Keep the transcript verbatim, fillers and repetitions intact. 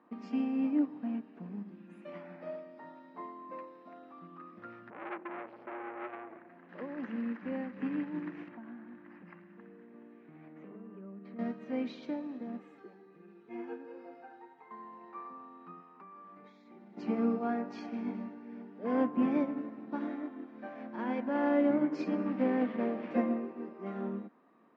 机会不散，有一个地方总有着最深的思量，世间万千的变幻，爱把有情的人分量。